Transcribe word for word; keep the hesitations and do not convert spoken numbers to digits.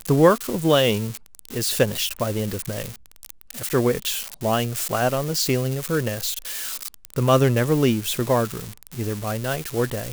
The work of laying is finished by the end of May, after which, lying flat on the ceiling of her nest, the mother never leaves her guardroom, either by night or day.